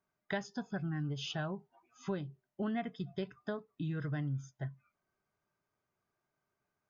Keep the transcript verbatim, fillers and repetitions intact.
Casto Fernández Shaw fue un arquitecto y urbanista.